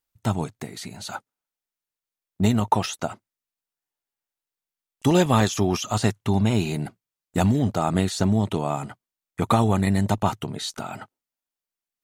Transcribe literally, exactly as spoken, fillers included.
tavoitteisiinsa. Nino Costa. Tulevaisuus asettuu meihin ja muuntaa meissä muotoaan jo kauan ennen tapahtumistaan.